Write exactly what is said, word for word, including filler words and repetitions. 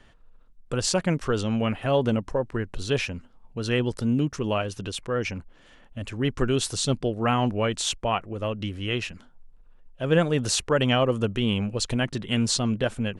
But a second prism, when held in appropriate position, was able to neutralize the dispersion and to reproduce the simple round white spot without deviation. Evidently, the spreading out of the beam was connected in some definite